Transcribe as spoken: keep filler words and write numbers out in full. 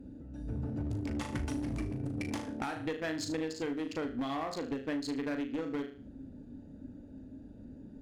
at Defense Minister Richard Marles, at Defense Secretary Gilbert